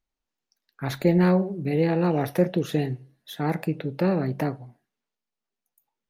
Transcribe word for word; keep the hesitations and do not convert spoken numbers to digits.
Azken hau berehala baztertu zen, zaharkituta baitago.